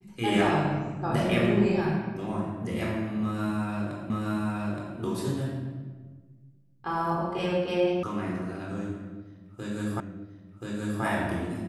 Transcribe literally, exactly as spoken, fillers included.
Thì, Ăn à, giỏi, giỏi để chơi vui em hả? đúng rồi, để em, ơ, em, ơ, đố trước nhá. Ờ, ok ok. Câu này thực ra là hơi hơi hơi khoa hơi hơi khoa một tí này.